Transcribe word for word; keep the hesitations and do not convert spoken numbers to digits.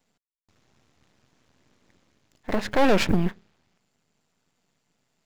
Расскажешь мне?